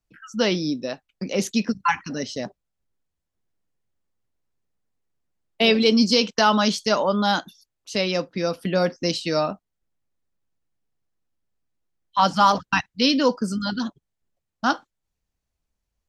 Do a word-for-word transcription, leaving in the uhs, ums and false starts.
Kız da iyiydi. Eski kız arkadaşı. Evlenecekti ama işte ona şey yapıyor, flörtleşiyor. Hazal neydi o kızın adı? Ha?